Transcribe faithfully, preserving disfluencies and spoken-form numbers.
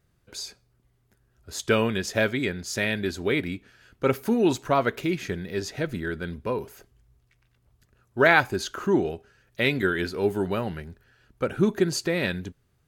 A stone is heavy and sand is weighty, but a fool's provocation is heavier than both. Wrath is cruel, anger is overwhelming, but who can stand